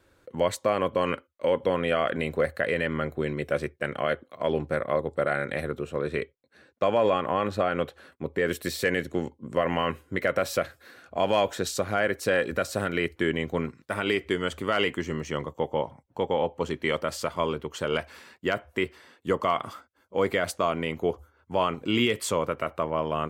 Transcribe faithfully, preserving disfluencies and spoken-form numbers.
vastaanoton oton ja niin kuin ehkä enemmän kuin mitä sitten alunper, alkuperäinen ehdotus olisi tavallaan ansainnut, mutta tietysti se nyt kun varmaan mikä tässä avauksessa häiritsee, tässähän liittyy niin kuin, tähän liittyy myöskin välikysymys, jonka koko, koko oppositio tässä hallitukselle jätti, joka oikeastaan niin kuin vaan lietsoo tätä tavallaan